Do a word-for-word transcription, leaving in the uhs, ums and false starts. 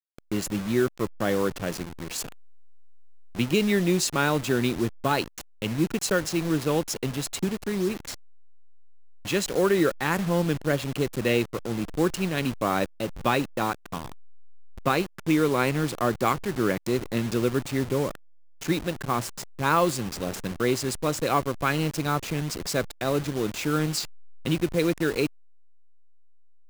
is the year for prioritizing yourself. Begin your new smile journey with Byte, and you could start seeing results in just two to three weeks. Just order your at-home impression kit today for only fourteen ninety-five dollars at byte dot com. Byte clear liners are doctor-directed and delivered to your door. Treatment costs thousands less than braces, plus they offer financing options, accept eligible insurance, and you can pay with your